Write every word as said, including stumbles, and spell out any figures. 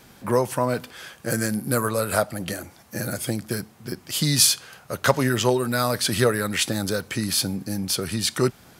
grow from it, and then never let it happen again. And I think that, that he's a couple years older now, like so he already understands that piece, and, and so he's good.